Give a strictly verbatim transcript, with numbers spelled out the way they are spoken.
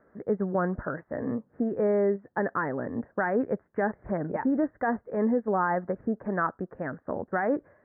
is one person. He is an island, right? It's just him. Yeah. He discussed in his live that he cannot be canceled, right?